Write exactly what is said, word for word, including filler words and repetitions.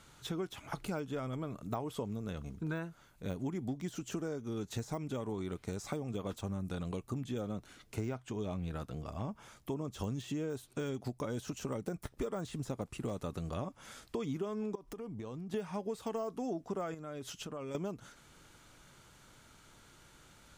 책을 정확히 알지 않으면 나올 수 없는 내용입니다. 네. 예, 우리 무기 수출의 그 제삼자로 이렇게 사용자가 전환되는 걸 금지하는 계약 조항이라든가 또는 전시의 국가에 수출할 땐 특별한 심사가 필요하다든가 또 이런 것들을 면제하고서라도 우크라이나에 수출하려면